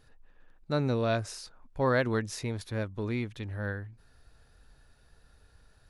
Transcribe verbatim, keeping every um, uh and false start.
Nonetheless, poor Edward seems to have believed in her.